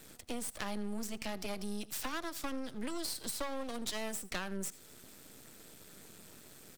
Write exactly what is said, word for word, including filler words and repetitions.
ist ein Musiker, der die Pfade von Blues, Soul und Jazz ganz